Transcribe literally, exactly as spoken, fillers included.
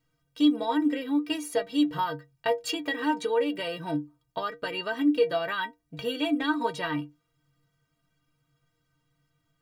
कि मौन गृहों के सभी भाग अच्छी तरह जोड़े गए हों और परिवहन के दौरान ढीले न हो जाएं।